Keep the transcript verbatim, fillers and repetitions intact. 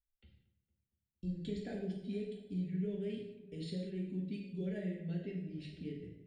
Inkesta guztiek hirurogei eserlekutik gora ematen dizkiete.